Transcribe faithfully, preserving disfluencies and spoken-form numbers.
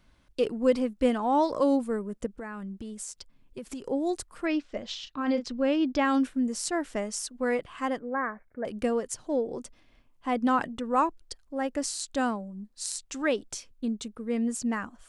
It would have been all over with the brown beast if the old crayfish, on its way down from the surface where it had at last let go its hold, had not dropped like a stone straight into Grim's mouth.